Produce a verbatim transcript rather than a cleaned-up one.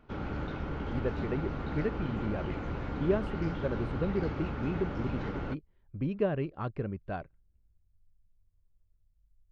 இதற்கிடையில் கிழக்கு இந்தியாவில் கியாசுதீன் தனது சுதந்திரத்தை மீண்டும் உறுதிப்படுத்தி பீகாரை ஆக்கிரமித்தார்.